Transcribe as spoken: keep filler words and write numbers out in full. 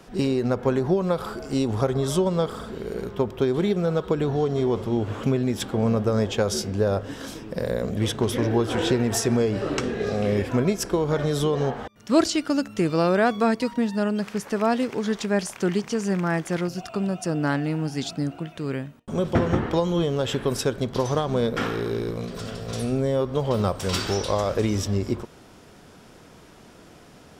І на полігонах, і в гарнізонах, тобто і в Рівне на полігоні, от у Хмельницькому на даний час для військовослужбовців, членів сімей Хмельницького гарнізону. Творчий колектив, лауреат багатьох міжнародних фестивалів, уже чверть століття займається розвитком національної музичної культури. Ми плануємо наші концертні програми не одного напрямку, а різні.